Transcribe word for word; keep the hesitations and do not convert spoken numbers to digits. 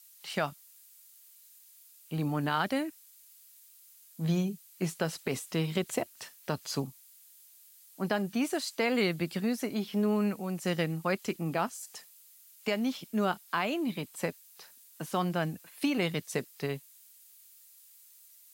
Tja, Limonade, wie ist das beste Rezept dazu? Und an dieser Stelle begrüße ich nun unseren heutigen Gast, der nicht nur ein Rezept, sondern viele Rezepte